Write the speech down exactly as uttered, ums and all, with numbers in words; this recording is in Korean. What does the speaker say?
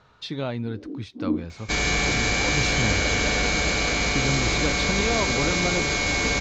씨가 이 노래 듣고 싶다고 해서 어디시나요? 이정미 씨가 천이요 오랜만에